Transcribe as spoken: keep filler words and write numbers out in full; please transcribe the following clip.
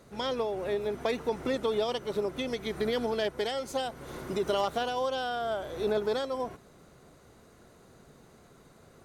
Malo en el país completo, y ahora que se nos queme, que teníamos una esperanza de trabajar ahora en el verano.